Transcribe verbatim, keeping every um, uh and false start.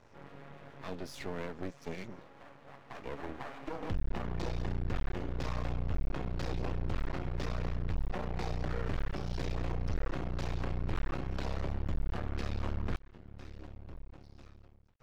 I'll destroy everything and everyone.